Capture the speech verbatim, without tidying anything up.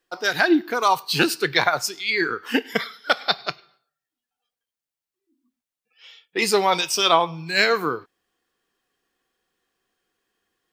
that. How do you cut off just a guy's ear? He's the one that said, I'll never